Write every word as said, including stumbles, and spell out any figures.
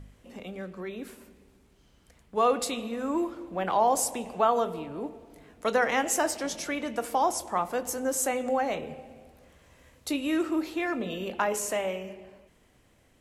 in your grief. Woe to you when all speak well of you, for their ancestors treated the false prophets in the same way. To you who hear me, I say,